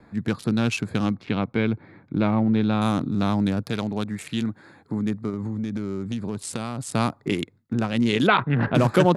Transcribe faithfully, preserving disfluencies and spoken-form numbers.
du personnage, se faire un petit rappel. Là, on est là, là, on est à tel endroit du film. Vous venez de, vous venez de vivre ça, ça, et l'araignée est là. Alors comment